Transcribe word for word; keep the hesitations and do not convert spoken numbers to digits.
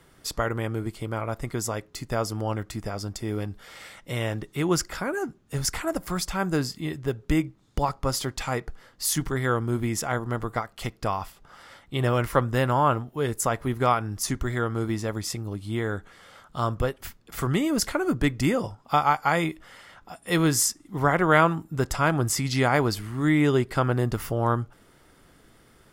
Spider-Man movie came out. I think it was like two thousand one or two thousand two, and and it was kind of it was kind of the first time those the big blockbuster type superhero movies I remember got kicked off, you know. And from then on, it's like we've gotten superhero movies every single year. Um, but f- for me, it was kind of a big deal. I, I it was right around the time when C G I was really coming into form.